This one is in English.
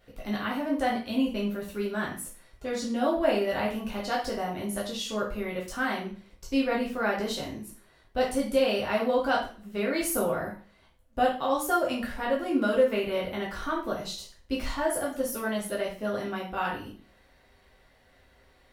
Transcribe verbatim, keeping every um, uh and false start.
and I haven't done anything for three months. There's no way that I can catch up to them in such a short period of time to be ready for auditions. But today I woke up very sore, but also incredibly motivated and accomplished because of the soreness that I feel in my body.